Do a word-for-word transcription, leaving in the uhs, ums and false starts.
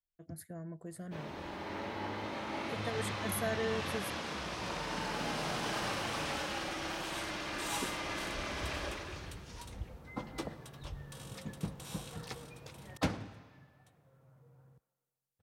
Já conseguiu alguma coisa ou não? O que estavas a pensar a fazer?